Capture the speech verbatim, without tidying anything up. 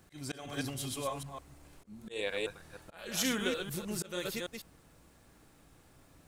que vous allez en prison ce soir. Merde. Jules, vous nous avez inquiétés.